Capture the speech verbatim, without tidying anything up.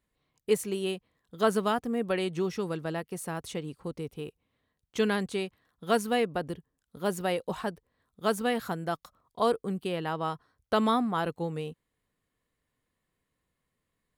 اس لیے غزوات میں بڑے جوش و ولولہ کے ساتھ شریک ہوتے تھے چنانچہ غزوہ بدر، غزوہ احد، غزوہ خندق اور ان کے علاوہ تمام معرکوں میں